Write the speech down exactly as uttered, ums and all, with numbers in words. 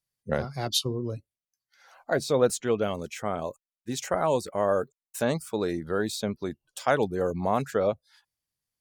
Right. Uh, absolutely. All right, so let's drill down on the trial. These trials are thankfully very simply titled. They are a mantra.